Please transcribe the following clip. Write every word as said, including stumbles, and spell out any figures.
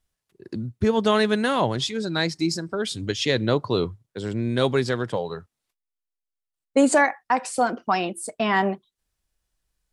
People don't even know. And she was a nice, decent person, but she had no clue because there's nobody's ever told her. These are excellent points. And